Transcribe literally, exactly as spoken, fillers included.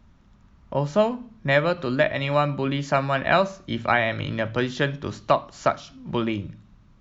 also never to let anyone bully someone else if I am in a position to stop such bullying